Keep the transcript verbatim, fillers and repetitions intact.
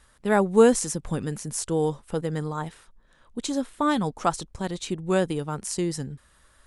There are worse disappointments in store for them in life, which is a final crusted platitude worthy of Aunt Susan.